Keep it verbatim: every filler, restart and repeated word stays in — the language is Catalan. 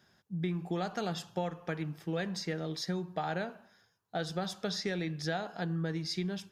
Vinculat a l'esport per influència del seu pare, es va especialitzar en medicina esportiva.